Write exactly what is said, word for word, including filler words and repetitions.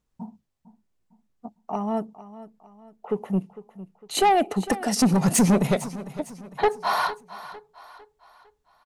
아, 그렇군. 취향이 독특하신 것 같은데요.